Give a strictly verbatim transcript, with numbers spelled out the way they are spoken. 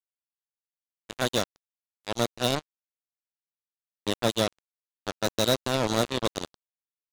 حاجة عملتها في حاجة فقدرتها وما في بطنها